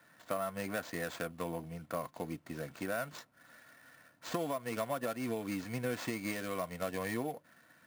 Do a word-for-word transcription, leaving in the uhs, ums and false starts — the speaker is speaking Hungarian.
talán még veszélyesebb dolog, mint a kovid tizenkilenc. Szó van még a magyar ivóvíz minőségéről, ami nagyon jó.